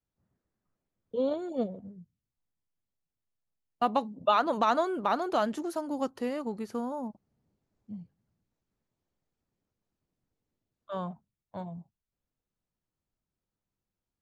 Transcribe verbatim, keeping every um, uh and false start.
오. 나 막 만 원, 만 원, 만 원도 안 주고 산 것 같아, 거기서. 응. 어, 어.